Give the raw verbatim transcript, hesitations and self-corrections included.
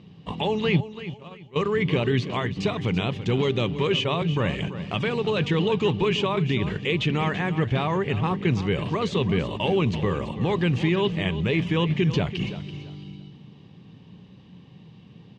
Only, only rotary cutters are tough enough to wear the Bush Hog brand. Available at your local Bush Hog dealer. H and R Agri-Power in Hopkinsville, Russellville, Owensboro, Morganfield, and Mayfield, Kentucky.